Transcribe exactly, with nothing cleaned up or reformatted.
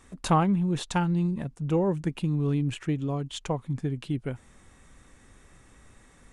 At the time, he was standing at the door of the King William Street Lodge talking to the keeper.